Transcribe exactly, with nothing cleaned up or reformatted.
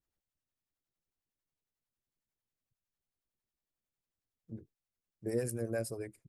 بإذن الله يا صديقي.